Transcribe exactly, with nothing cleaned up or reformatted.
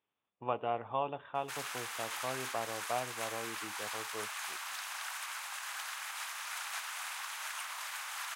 و در حال خلق فرصت‌های برابر برای دیگران رشد می‌دیم.